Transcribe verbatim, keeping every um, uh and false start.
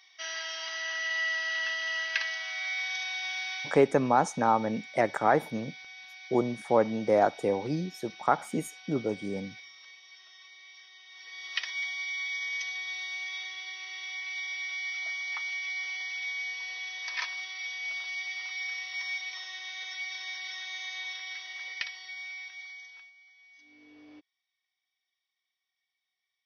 Konkrete Maßnahmen ergreifen und von der Theorie zur Praxis übergehen.